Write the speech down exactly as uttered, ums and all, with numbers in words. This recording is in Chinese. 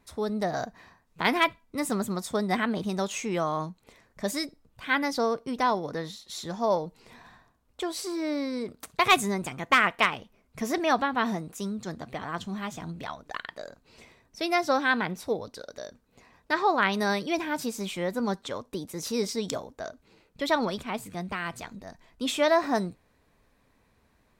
村的，反正他那什么什么村的，他每天都去哦。可是他那时候遇到我的时候，就是大概只能讲个大概，可是没有办法很精准的表达出他想表达的，所以那时候他蛮挫折的。那后来呢，因为他其实学了这么久，底子其实是有的，就像我一开始跟大家讲的，你学了很